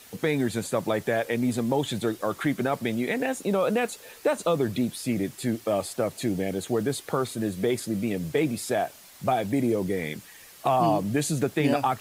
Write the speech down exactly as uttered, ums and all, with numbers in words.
fingers and stuff like that, and these emotions are, are creeping up in you, and that's you know and that's that's other deep-seated to uh, stuff too, man. It's where this person is basically being babysat by a video game. Um, mm. This is the thing yeah. that